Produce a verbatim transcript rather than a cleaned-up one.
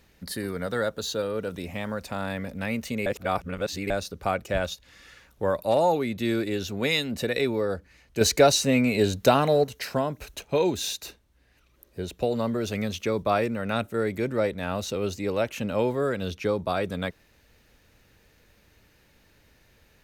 To another episode of the Hammer Time nineteen eighty podcast, the podcast where all we do is win. Today we're discussing, is Donald Trump toast? His poll numbers against Joe Biden are not very good right now, so is the election over, and is Joe Biden the next